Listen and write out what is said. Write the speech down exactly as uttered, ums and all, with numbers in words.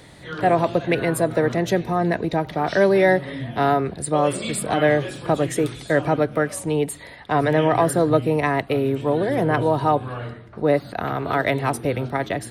That'll help with maintenance of the retention pond that we talked about earlier, um, as well as just other public safety or public works needs. Um, and then we're also looking at a roller, and that will help with um, our in-house paving projects.